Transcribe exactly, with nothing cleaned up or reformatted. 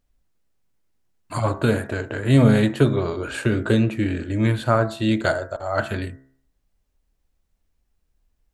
哦，对对对，因为这个是根据《黎明杀机》改的，而且黎